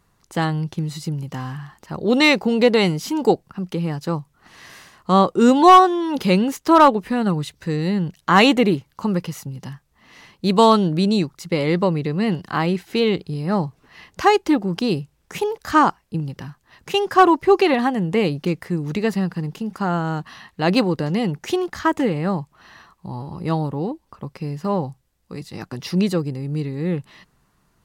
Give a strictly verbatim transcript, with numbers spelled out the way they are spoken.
짱 김수지입니다. 자, 오늘 공개된 신곡 함께 해야죠. 어, 음원 갱스터라고 표현하고 싶은 아이들이 컴백했습니다. 이번 미니 육 집의 앨범 이름은 I Feel이에요. 타이틀곡이 퀸카입니다. 퀸카로 표기를 하는데 이게 그 우리가 생각하는 퀸카라기보다는 퀸카드예요. 어, 영어로 그렇게 해서 이제 약간 중의적인 의미를